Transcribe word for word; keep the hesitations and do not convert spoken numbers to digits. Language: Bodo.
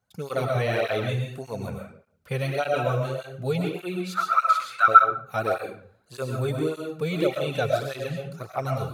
नुराफायालायनो बुङोमोन, फेरेंगा दाउआनो बयनिख्रुइ सांग्रांसिन दाउ आरो जों बयबो बै दाउनि गाबज्रिनायजों खारफानांगौ।